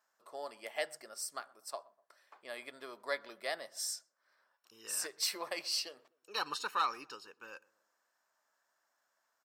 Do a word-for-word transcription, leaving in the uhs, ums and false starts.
the corner, your head's going to smack the top. You know, you're going to do a Greg Louganis yeah. situation. Yeah, Mustafa Ali does it, but